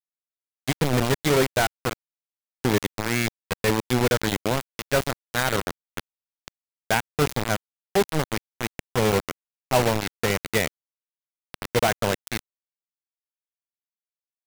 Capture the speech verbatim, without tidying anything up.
You can manipulate that person to a degree that they will do whatever you want. It doesn't matter. That person has ultimately control over how long you stay in the game. You go back to like